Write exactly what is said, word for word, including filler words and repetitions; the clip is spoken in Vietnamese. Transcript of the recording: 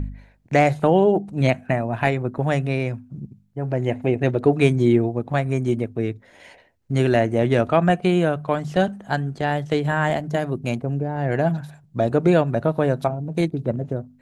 Đa số nhạc nào mà hay mình cũng hay nghe, nhưng mà nhạc Việt thì mình cũng nghe nhiều, mình cũng hay nghe nhiều nhạc Việt. Như là dạo giờ có mấy cái ờ, concert anh trai Say Hi, anh trai vượt ngàn chông gai rồi đó, bạn có biết không, bạn có coi giờ coi mấy cái chương trình đó chưa?